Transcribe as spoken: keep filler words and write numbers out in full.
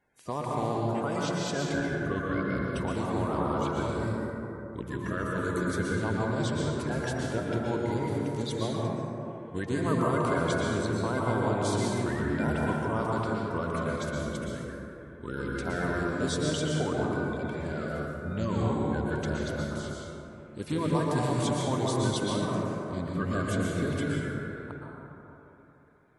Thoughtful, Christ-centered programming twenty-four hours a day. Would you prayerfully consider helping us with a tax-deductible gift this month? Redeemer Broadcasting is a five oh one c three not-for-profit broadcast ministry. We're entirely listener-supported and have no advertisements. If you would like to help support us this month, and perhaps in the future,